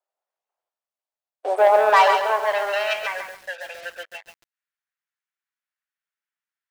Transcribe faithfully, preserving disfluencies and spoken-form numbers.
जैसे हम नाइट में करेंगे नाइट में करेंगे ठीक है।